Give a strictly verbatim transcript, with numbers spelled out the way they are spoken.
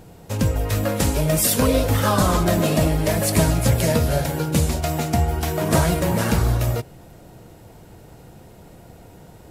In sweet harmony, let's come together right now.